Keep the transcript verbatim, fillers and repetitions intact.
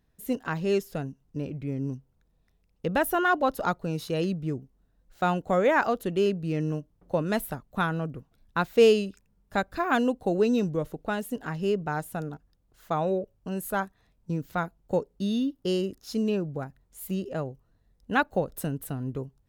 sin aheson na aduonu. Ebesan aboto akwanhyia yi bio. Fa nkɔre a ɔtɔda ebien no kɔ mesa kwan no do. Afei, kaka no kɔ wenyi brofo kwan sin ahe baasa na fa wo nsa nimfa kɔ E A Chinebua C L na kɔ tentendo.